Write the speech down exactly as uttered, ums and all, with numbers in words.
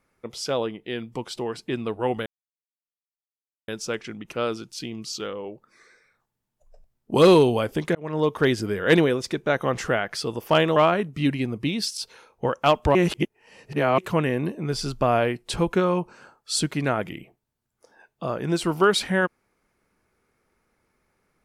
up selling in bookstores in the romance section because it seems so... Whoa, I think I went a little crazy there. Anyway, let's get back on track. So the final ride, Beauty and the Beasts, or Outbreak Konin, and this is by Toko Tsukinagi. Uh, in this reverse harem